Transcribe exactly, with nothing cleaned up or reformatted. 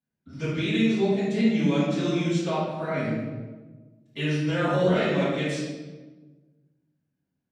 The beatings will continue until you stop crying, is their whole thing, Right. like, it's